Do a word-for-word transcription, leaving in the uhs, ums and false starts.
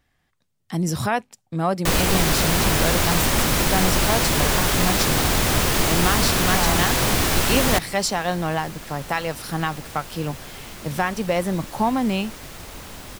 אני זוכרת מאוד עם איגי אנשים שאני לא יודעת כמה ספציפית, ואני זוכרת שלקח כמעט שנה, ממש כמעט שנה, עברי אחרי שהראל נולד, וכבר הייתה לי הבחנה, וכבר כאילו הבנתי באיזה מקום אני,